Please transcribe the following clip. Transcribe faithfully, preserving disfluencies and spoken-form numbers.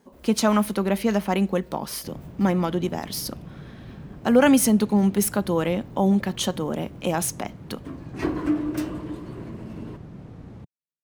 che c'è una fotografia da fare in quel posto, ma in modo diverso. Allora mi sento come un pescatore o un cacciatore e aspetto.